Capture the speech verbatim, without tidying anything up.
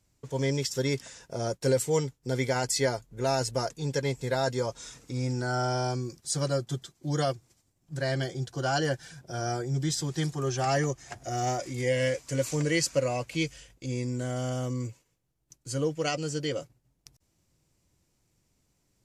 pomembnih stvari, uh, telefon, navigacija, glasba, internetni radio in uh, seveda tudi ura, vreme in tako dalje. Uh, in v bistvu v tem položaju uh, je telefon res pri roki in um, zelo uporabna zadeva.